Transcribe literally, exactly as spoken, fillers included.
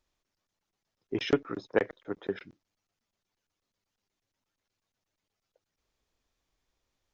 He should respect tradition.